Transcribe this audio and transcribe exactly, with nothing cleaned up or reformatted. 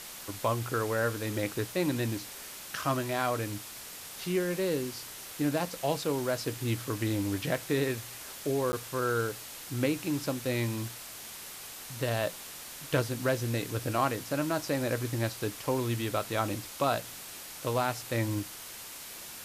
or bunker, wherever they make their thing, and then just coming out and here it is. You know, that's also a recipe for being rejected or for making something that doesn't resonate with an audience. And I'm not saying that everything has to totally be about the audience, but the last thing